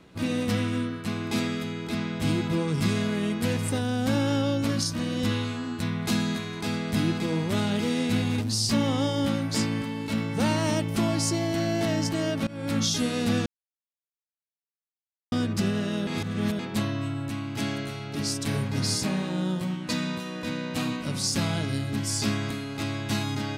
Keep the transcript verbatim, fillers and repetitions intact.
People hearing without listening, people writing songs that voices never share. Disturb the sound of silence.